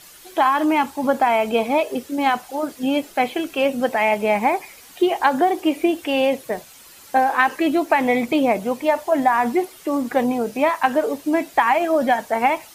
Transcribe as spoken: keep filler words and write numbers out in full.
star में आपको बताया गया है, इसमें आपको ये स्पेशल केस बताया गया है कि अगर किसी केस आपकी जो पेनल्टी है जो कि आपको लार्जेस्ट चूज करनी होती है, अगर उसमें टाई हो जाता है